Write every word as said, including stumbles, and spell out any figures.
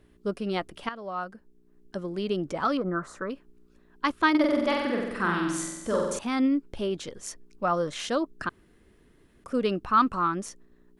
Looking at the catalog of a leading dahlia nursery, I find that the decorative kinds fill ten pages, while the show kinds, including pompons,